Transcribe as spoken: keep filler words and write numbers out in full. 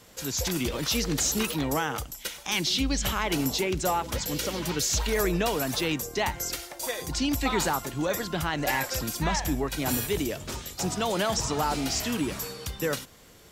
to the studio, and she's been sneaking around. And she was hiding in Jade's office when someone put a scary note on Jade's desk. The team figures out that whoever's behind the accidents must be working on the video, since no one else is allowed in the studio. They're